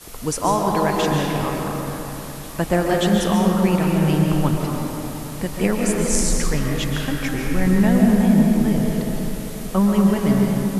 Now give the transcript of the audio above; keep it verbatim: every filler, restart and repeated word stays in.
was all the direction they could offer. But their legends all agreed on the main point, that there was this strange country where no men lived, only women